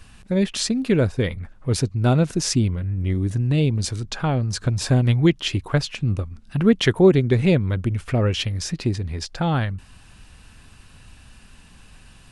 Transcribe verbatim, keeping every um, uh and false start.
The most singular thing was that none of the seamen knew the names of the towns concerning which he questioned them, and which, according to him, had been flourishing cities in his time.